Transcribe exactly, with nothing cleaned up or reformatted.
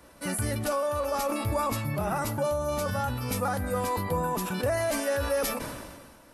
Isitolwa ukwa bahambo bakibanyoko.